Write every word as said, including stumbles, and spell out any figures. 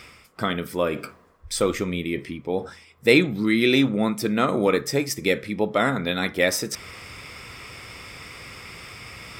kind of like social media people, they really want to know what it takes to get people banned. And I guess it's